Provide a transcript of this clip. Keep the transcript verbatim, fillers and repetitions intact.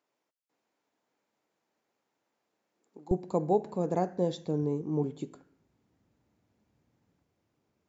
губка боб квадратные штаны мультик